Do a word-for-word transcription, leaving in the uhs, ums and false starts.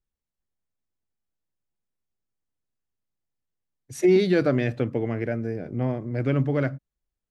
Sí, yo también estoy un poco más grande. No, me duele un poco la...